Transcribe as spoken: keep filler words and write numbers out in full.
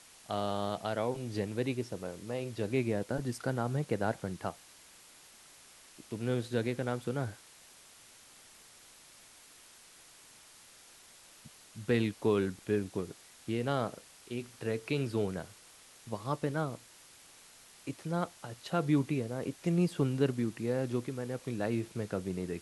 Around जनवरी के समय मैं एक जगह गया था जिसका नाम है केदारकंठा। तुमने उस जगह का नाम सुना है? बिल्कुल बिल्कुल। ये ना एक ट्रैकिंग जोन है। वहाँ पे ना इतना अच्छा ब्यूटी है ना, इतनी सुंदर ब्यूटी है जो कि मैंने अपनी लाइफ में कभी नहीं देखी।